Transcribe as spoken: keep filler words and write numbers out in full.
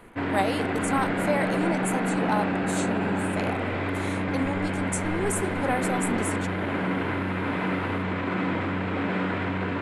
right? It's not fair, and it sets you up to fail. And when we continuously put ourselves into situations